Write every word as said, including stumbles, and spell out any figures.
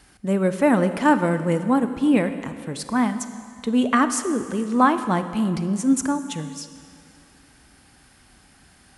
They were fairly covered with what appeared, at first glance, to be absolutely lifelike paintings and sculptures.